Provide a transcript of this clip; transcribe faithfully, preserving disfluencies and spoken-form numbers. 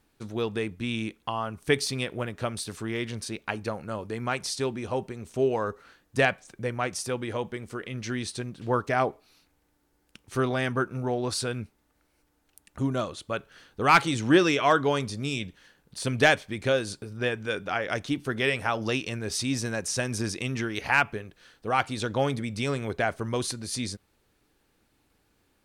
will they be on fixing it when it comes to free agency? I don't know. They might still be hoping for depth. They might still be hoping for injuries to work out for Lambert and Rolison. Who knows? But the Rockies really are going to need some depth because the the I, I keep forgetting how late in the season that Senz's injury happened. The Rockies are going to be dealing with that for most of the season.